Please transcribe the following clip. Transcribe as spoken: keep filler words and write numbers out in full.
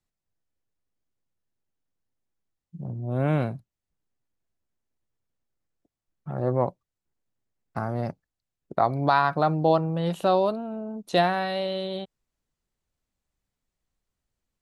อืมเขาจะบอกอ่าเนี่ยลำบากลำบนไม่สนใจ